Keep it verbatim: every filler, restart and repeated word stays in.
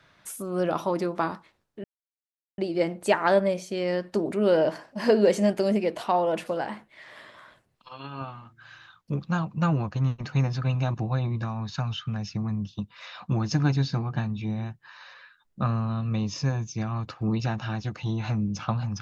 丝，然后就把里边夹的那些堵住的恶心的东西给掏了出来。啊，我那那我给你推的这个应该不会遇到上述那些问题。我这个就是我感觉，嗯、每次只要涂一下它就可以很长很长。